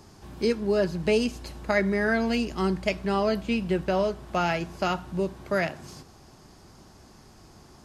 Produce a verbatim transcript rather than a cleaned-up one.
It was based primarily on technology developed by Softbook Press.